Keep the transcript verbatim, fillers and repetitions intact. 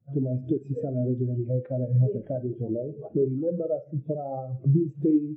to my stății sale Regele Mihai, care a plecat dintre noi. To remember us asupra vizitei